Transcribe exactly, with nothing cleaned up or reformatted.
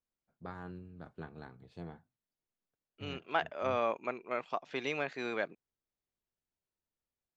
บ้านแบบหลังๆใช่ไหมอืมอืมไม่เอ่อมันมันคฟีลลิงมันคือแบบ